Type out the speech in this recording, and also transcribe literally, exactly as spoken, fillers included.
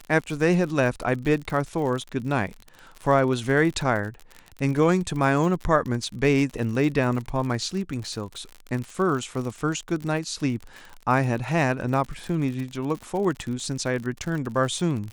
After they had left, I bid Carthoris good night, for I was very tired, and going to my own apartments, bathed and lay down upon my sleeping silks and furs for the first good night's sleep I had had an opportunity to look forward to since I had returned to Barsoom.